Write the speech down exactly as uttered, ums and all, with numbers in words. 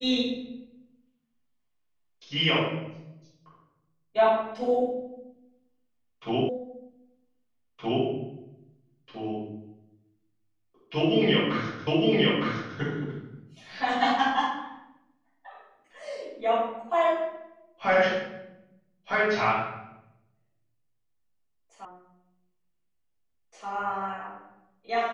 기역, 역, 도, 도, 도, 도, 도봉역, 도봉역, 역, 활, 활, 활자, 자, 자, 약,